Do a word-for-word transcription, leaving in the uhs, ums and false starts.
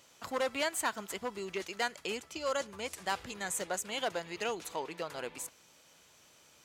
ხურებიან სახელმწიფო ბიუჯეტიდან ერთიორად მეტ დაფინანსებას მიიღებენ ვიდრე უცხოური დონორების.